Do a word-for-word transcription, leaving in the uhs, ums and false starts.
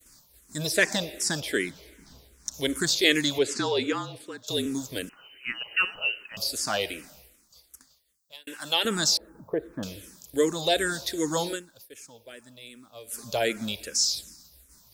In the second century, when Christianity was still a young, fledgling movement in society, an anonymous Christian wrote a letter to a Roman official by the name of Diognetus.